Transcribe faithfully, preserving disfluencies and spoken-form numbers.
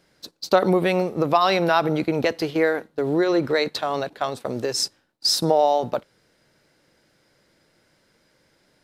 Start moving the volume knob and you can get to hear the really great tone that comes from this small but